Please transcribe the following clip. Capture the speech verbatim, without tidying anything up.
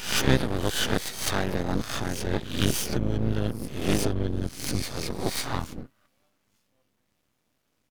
Schritt aber Rückschritt Teil der Landkreise Lieslemünde, Wesermünde bzw. Cuxhaven.